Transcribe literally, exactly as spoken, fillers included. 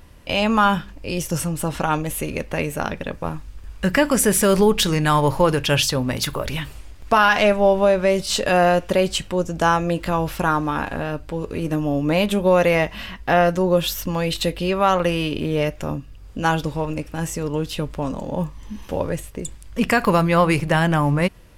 Ema, isto sam sa Frame Sigeta iz Zagreba. Kako ste se odlučili na ovo hodočašće u Međugorje? Pa evo, ovo je već uh, treći put da mi kao Frama uh, pu- idemo u Međugorje. Uh, dugo smo iščekivali i eto, naš duhovnik nas je odlučio ponovo povesti. I kako vam je ovih dana u Međugorju?